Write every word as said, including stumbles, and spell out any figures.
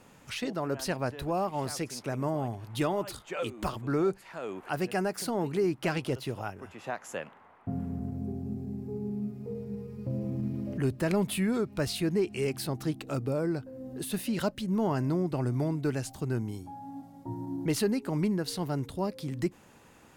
Dans l'observatoire en s'exclamant « diantre » et « parbleu » avec un accent anglais caricatural. Le talentueux, passionné et excentrique Hubble se fit rapidement un nom dans le monde de l'astronomie. Mais ce n'est qu'en mille neuf cent vingt-trois qu'il découvre